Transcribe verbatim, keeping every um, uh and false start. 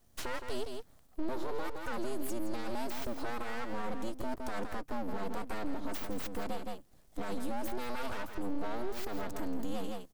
Fatih Mohammad Ali जिन्नाले Suhra वर्दीको तर्कको वैधता महसुस गरे र योजनालाई आफ्नो मौन समर्थन दिए।